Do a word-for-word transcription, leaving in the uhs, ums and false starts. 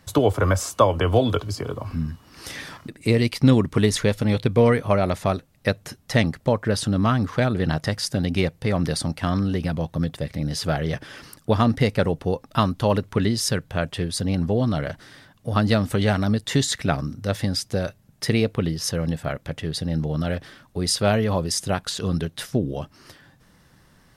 stå för det mesta av det våldet vi ser idag. Mm. Erik Nord, polischefen i Göteborg, har i alla fall ett tänkbart resonemang själv i den här texten i G P om det som kan ligga bakom utvecklingen i Sverige. Och han pekar då på antalet poliser per tusen invånare. Och han jämför gärna med Tyskland. Där finns det tre poliser ungefär per tusen invånare. Och i Sverige har vi strax under två.